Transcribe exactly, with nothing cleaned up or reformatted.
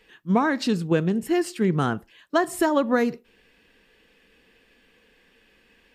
March is Women's History Month. Let's celebrate